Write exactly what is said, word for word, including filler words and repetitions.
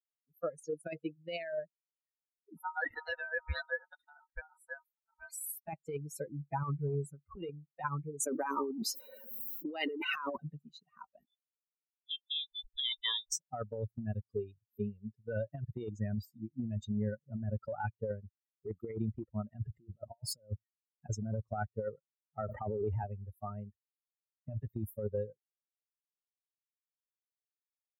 first. And so I think they're respecting certain boundaries or putting boundaries around when and how empathy should happen. Are both medically themed. The empathy exams, you, you mentioned you're a medical actor and you're grading people on empathy, but also as a medical actor are probably having to find empathy for the